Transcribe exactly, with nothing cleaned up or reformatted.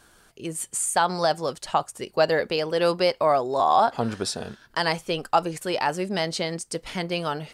is some level of toxic, whether it be a little bit or a lot. one hundred percent. And I think, obviously, as we've mentioned, depending on